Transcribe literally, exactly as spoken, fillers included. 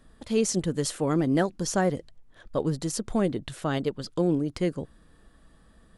I hastened to this form and knelt beside it, but was disappointed to find it was only Tiggle.